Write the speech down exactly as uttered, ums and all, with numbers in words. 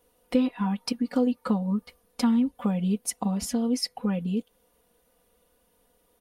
They are typically called time credits or service credit.